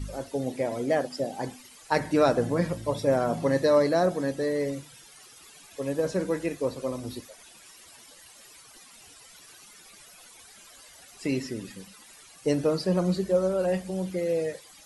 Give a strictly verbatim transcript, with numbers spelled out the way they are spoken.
a como que a bailar, o sea, a, activate, pues, o sea, ponete a bailar, ponete, ponete a hacer cualquier cosa con la música. Sí, sí, sí. Y entonces la música de ahora es como que